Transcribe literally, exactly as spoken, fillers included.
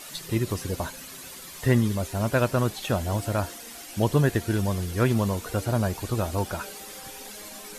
知っているとすれば、天にいますあなた方の父はなおさら、求めてくる者に良いものをくださらないことがあろうか。